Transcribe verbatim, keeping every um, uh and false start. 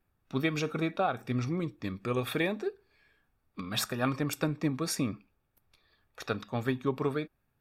Podemos acreditar que temos muito tempo pela frente, mas se calhar não temos tanto tempo assim. Portanto, convém que eu aproveite